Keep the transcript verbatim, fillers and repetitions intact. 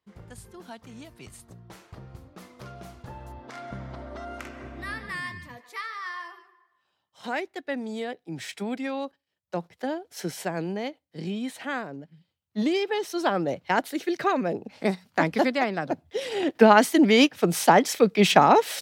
dass du heute hier bist. Nana, ciao, ciao. Heute bei mir im Studio Doktor Susanne Ries-Hahn. Liebe Susanne, herzlich willkommen. Danke für die Einladung. Du hast den Weg von Salzburg geschafft